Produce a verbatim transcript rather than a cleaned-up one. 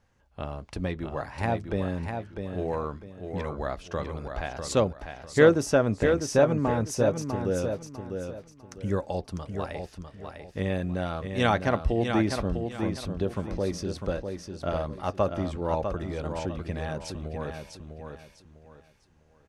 Uh, to maybe where uh, I have been, have been, or, or you know where I've struggled you know, in the past. So here are the seven things, the seven, seven mindsets, seven to, live, to live your ultimate your life. Ultimate life. And, um, and you know, I kind of pulled you know, these from pulled these from different places, but um, I thought these were all pretty good. I'm sure you can add some more.